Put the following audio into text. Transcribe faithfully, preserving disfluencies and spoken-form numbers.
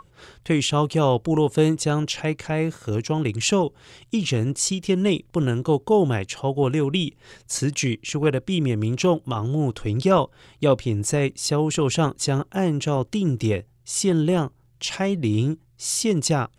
退烧药布洛芬将拆开盒装零售，一人七天内不能够购买超过六粒。此举是为了避免民众盲目囤药，药品在销售上将按照定点、限量、拆零、限价